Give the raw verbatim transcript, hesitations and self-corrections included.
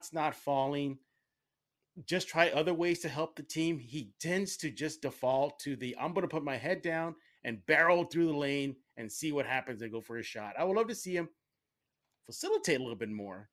not falling, just try other ways to help the team. He tends to just default to the, I'm going to put my head down and barrel through the lane and see what happens and go for a shot. I would love to see him facilitate a little bit more.